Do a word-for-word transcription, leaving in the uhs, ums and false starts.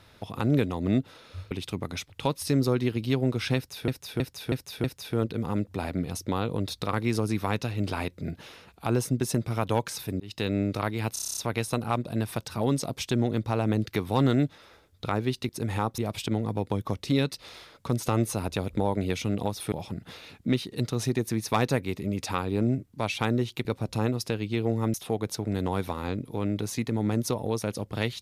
auch angenommen. Drüber gesprochen. Trotzdem soll die Regierung geschäftsführend im Amt bleiben erstmal und Draghi soll sie weiterhin leiten. Alles ein bisschen paradox, finde ich, denn Draghi hat zwar gestern Abend eine Vertrauensabstimmung im Parlament gewonnen, drei wichtigst im Herbst, die Abstimmung aber boykottiert. Constanze hat ja heute Morgen hier schon ausgesprochen. Mich interessiert jetzt, wie es weitergeht in Italien. Wahrscheinlich gibt es Parteien aus der Regierung, haben vorgezogene Neuwahlen und es sieht im Moment so aus, als ob rechts